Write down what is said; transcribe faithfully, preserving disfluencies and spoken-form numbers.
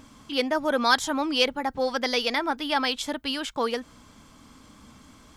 எந்த ஒரு மாற்றமும் ஏற்பட போவதில்லை என மத்திய அமைச்சர் பியூஷ் கோயல்